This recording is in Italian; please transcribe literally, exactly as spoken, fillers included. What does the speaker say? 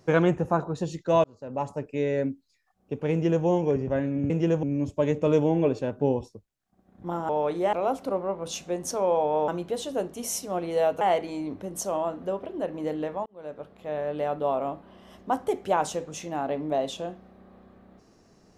veramente fare qualsiasi cosa, cioè basta che, che prendi le vongole, ti fai un, prendi le vongole, uno spaghetto alle vongole, sei a posto. Ma oh, ieri, tra l'altro proprio ci penso, ma mi piace tantissimo l'idea, ieri penso, devo prendermi delle vongole perché le adoro. Ma a te piace cucinare invece?